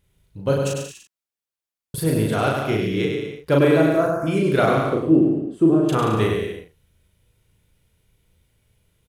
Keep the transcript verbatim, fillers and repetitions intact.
बच्चों से निजात के लिए कमेला का तीन ग्राम कपूर सुबह शाम दें।